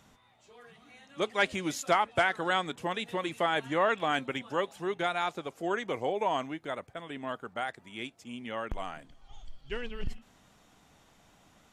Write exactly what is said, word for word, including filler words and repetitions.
Looked like he was stopped back around the twenty, twenty-five-yard line, but he broke through, got out to the forty. But hold on, we've got a penalty marker back at the eighteen-yard line. During the